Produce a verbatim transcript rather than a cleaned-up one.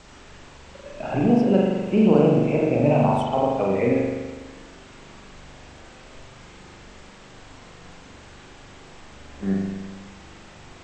خليني اسالك، في هوايات بتحب تعملها مع صحابك او العيله؟ مم.